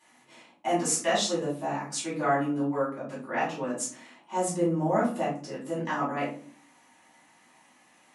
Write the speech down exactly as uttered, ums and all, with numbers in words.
And especially the facts regarding the work of the graduates has been more effective than outright